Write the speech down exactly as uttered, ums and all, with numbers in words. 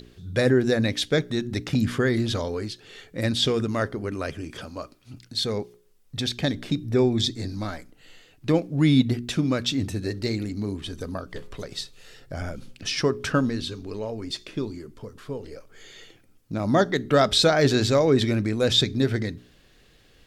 better than expected, the key phrase always, and so the market would likely come up. So just kind of keep those in mind. Don't read too much into the daily moves of the marketplace. Uh, short-termism will always kill your portfolio. Now, market drop size is always going to be less significant